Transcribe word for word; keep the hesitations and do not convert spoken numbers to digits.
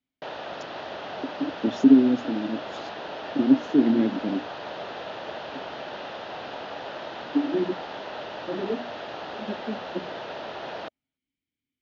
تفسيره ايه يا اسطى؟ معرفش. معرفش العماد بصراحة.